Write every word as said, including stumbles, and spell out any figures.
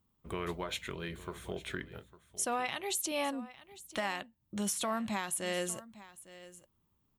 go to Westerly for full treatment. So I understand that the storm passes